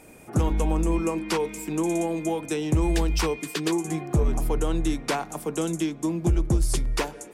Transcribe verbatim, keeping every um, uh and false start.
Blunt, I'm on no long talk. If you know one walk, then you know one chop. If you know big God, I for done dig that, I for done dig boom, bulu go cigar.